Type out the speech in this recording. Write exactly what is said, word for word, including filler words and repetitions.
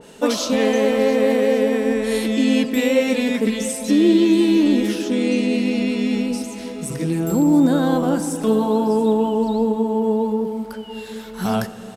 И перекрестившись, взгляну на восток.